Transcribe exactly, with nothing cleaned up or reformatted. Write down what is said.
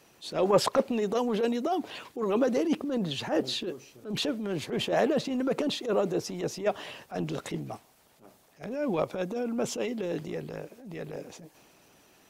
هو سقط النظام وجا نظام، ورغم ذلك ما نجحتش، مشى ما نجحوش. علاش؟ لأن ما كانش إرادة سياسية عند القمة. هذا هو. فهذا المسائل ديال ديال